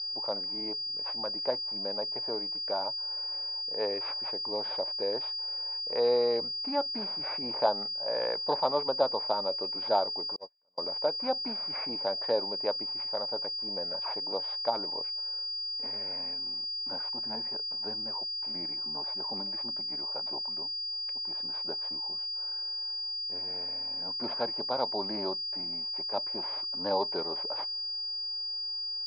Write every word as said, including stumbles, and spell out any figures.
που είχαν βγει σημαντικά κείμενα και θεωρητικά ε, στις εκδόσεις αυτές. Ε, τι απήχηση είχαν, ε, προφανώς μετά το θάνατο του Ζάρκου εκδόθηκαν όλα αυτά, τι απήχηση είχαν, ξέρουμε τι απήχηση είχαν αυτά τα κείμενα στις εκδόσεις Κάλυβος? Ε, να σας πω την αλήθεια, δεν έχω πλήρη γνώση. Έχω μιλήσει με τον κύριο Χατζόπουλο, ο οποίος είναι συνταξιούχος, ε, ο οποίος χάρηκε πάρα πολύ ότι και κάποιος νεότερος,